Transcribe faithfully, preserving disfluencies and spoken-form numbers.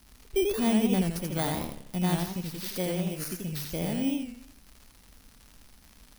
Be kind enough to write and ask me to stay as you can spare me.